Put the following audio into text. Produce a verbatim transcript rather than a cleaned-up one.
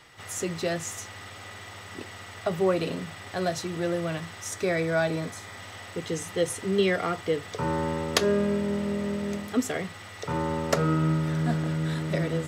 suggest avoiding unless you really want to scare your audience, which is this near octave. I'm sorry. There it is.